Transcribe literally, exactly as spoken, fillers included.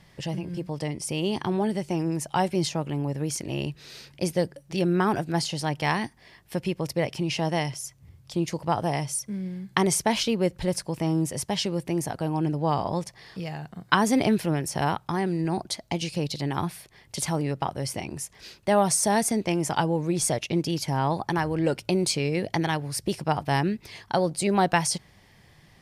which I think mm. people don't see. And one of the things I've been struggling with recently is the the amount of messages I get for people to be like, can you share this? Can you talk about this? Mm. And especially with political things, especially with things that are going on in the world. Yeah. As an influencer, I am not educated enough to tell you about those things. There are certain things that I will research in detail and I will look into, and then I will speak about them. I will do my best to